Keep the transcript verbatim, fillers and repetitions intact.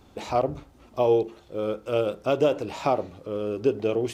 الحرب أو أداة الحرب ضد روسيا